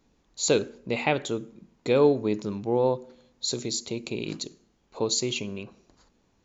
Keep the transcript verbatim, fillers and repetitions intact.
so they have to go with more sophisticated positioning.